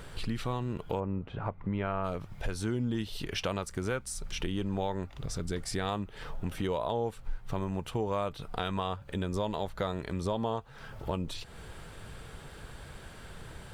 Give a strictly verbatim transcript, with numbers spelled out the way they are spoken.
liefern und habe mir persönlich Standards gesetzt, stehe jeden Morgen, das seit sechs Jahren, um vier Uhr auf, fahre mit dem Motorrad einmal in den Sonnenaufgang im Sommer und